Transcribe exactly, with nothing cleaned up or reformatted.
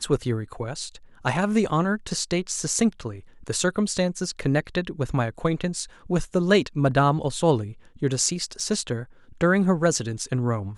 with your request, I have the honor to state succinctly the circumstances connected with my acquaintance with the late Madame Ossoli, your deceased sister, during her residence in Rome.